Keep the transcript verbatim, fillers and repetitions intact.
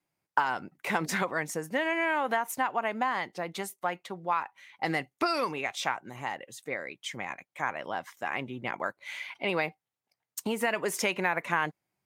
um, comes over and says, no, no, no, no, that's not what I meant. I just like to watch. And then boom, he got shot in the head. It was very traumatic. God, I love the I D Network. Anyway, he said it was taken out of context.